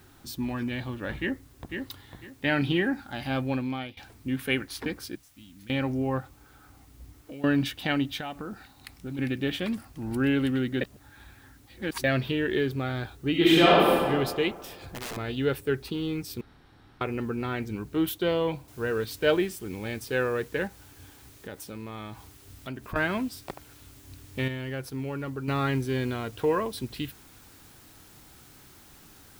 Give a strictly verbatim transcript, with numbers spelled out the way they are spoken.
Some more Nejos right here. Here, here. Down here, I have one of my new favorite sticks. It's the Man of War Orange County Chopper limited edition. Really, really good. Down here is my Liga shelf, New Estate. My U F thirteens, some a lot of number nines in Robusto, Herrera Estelis, and Lancero right there. Got some uh, Undercrowns, and I got some more number nines in uh, Toro, some T.